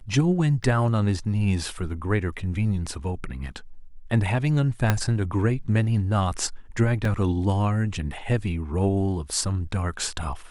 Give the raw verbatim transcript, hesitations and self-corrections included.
Joe went down on his knees for the greater convenience of opening it, and having unfastened a great many knots, dragged out a large and heavy roll of some dark stuff.